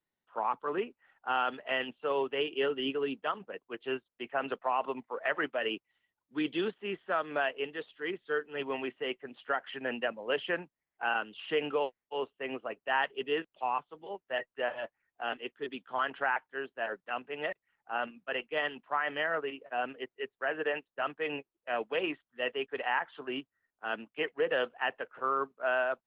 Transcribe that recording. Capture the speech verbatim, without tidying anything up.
properly. Um, and so they illegally dump it, which is becomes a problem for everybody. We do see some uh, industry, certainly when we say construction and demolition, um, shingles, things like that. It is possible that uh, um, it could be contractors that are dumping it. Um, but again, primarily, um, it, it's residents dumping uh, waste that they could actually um, get rid of at the curb uh,